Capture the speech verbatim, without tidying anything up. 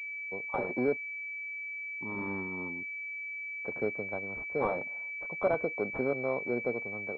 を、はい。上うーん。と経験がありまして、はい。そこから結構自分のやりたいことなんだ